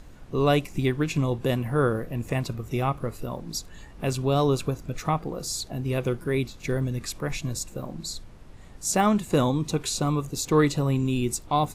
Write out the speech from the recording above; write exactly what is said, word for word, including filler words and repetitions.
like the original Ben-Hur and Phantom of the Opera films, as well as with Metropolis and the other great German expressionist films. Sound film took some of the storytelling needs off